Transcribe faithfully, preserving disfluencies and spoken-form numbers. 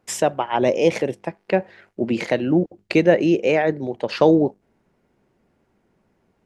بيكسب على آخر تكة، وبيخلوك كده ايه قاعد متشوق